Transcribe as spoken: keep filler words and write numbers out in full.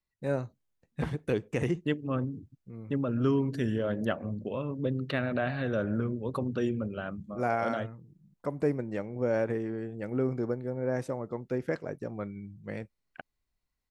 Thấy không? Tự kỷ. nhưng mà Ừ. nhưng mà lương thì ờ, nhận của bên Canada hay là lương của công ty mình làm ờ, ở đây? Là công ty mình nhận về thì nhận lương từ bên Canada, xong rồi công ty phát lại cho mình mẹ.